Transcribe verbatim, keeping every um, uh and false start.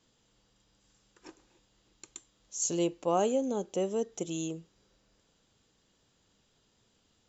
слепая на тв три